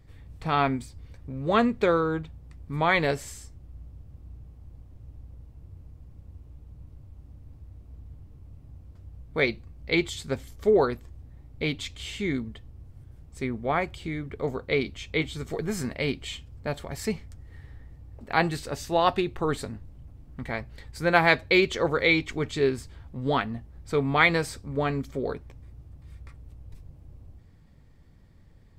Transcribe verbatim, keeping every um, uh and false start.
times one third minus wait, h to the fourth, h cubed. See, y cubed over h. H to the fourth. This is an h. That's why. See, I'm just a sloppy person. Okay. So then I have h over h, which is one. So minus one fourth.